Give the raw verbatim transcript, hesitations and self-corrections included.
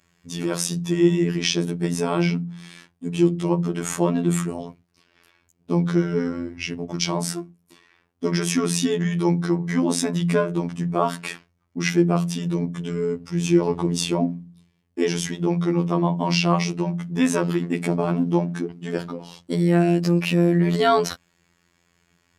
diversité et richesse de paysages, de biotopes, de faune et de flore. Donc euh, j'ai beaucoup de chance. Donc je suis aussi élu donc, au bureau syndical donc, du parc, où je fais partie donc, de plusieurs commissions. Et je suis donc notamment en charge donc, des abris et cabanes donc, du Vercors. Et euh, donc euh, le lien entre